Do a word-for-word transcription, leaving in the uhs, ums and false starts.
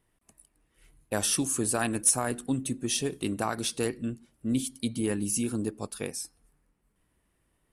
Er schuf für seine Zeit untypische, den Dargestellten nicht idealisierende Porträts.